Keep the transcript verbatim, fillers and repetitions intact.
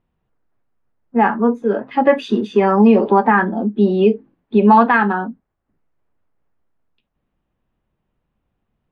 两个字，它的体型有多大呢？比比猫大吗？